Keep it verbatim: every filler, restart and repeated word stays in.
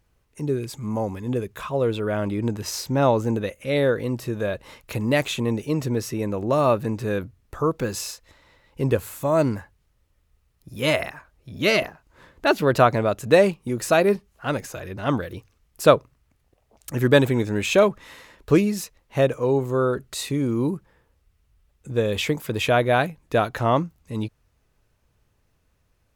into this moment, into the colors around you, into the smells, into the air, into the connection, into intimacy, into love, into purpose, into fun. Yeah, yeah. That's what we're talking about today. You excited? I'm excited. I'm ready. So if you're benefiting from this show, please head over to the shrink for the shy guy dot com and you